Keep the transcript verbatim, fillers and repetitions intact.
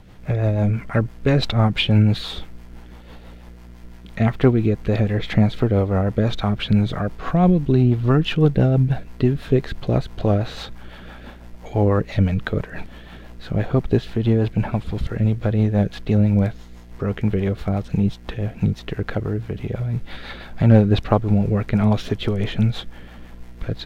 Um, our best options, after we get the headers transferred over, our best options are probably VirtualDub, DivFix plus plus, or mencoder. So I hope this video has been helpful for anybody that's dealing with broken video files and needs to needs to recover a video. I, I know that this probably won't work in all situations, but